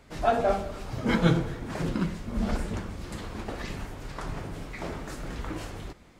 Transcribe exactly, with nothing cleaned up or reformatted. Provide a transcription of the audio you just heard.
Alles klar.